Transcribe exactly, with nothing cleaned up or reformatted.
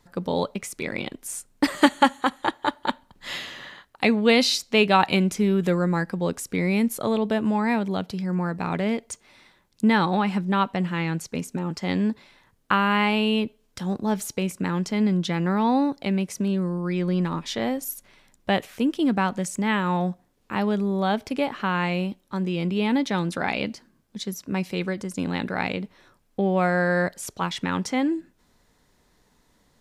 remarkable experience. I wish they got into the remarkable experience a little bit more. I would love to hear more about it. No, I have not been high on Space Mountain. I don't love Space Mountain in general. It makes me really nauseous. But thinking about this now, I would love to get high on the Indiana Jones ride, which is my favorite Disneyland ride, or Splash Mountain.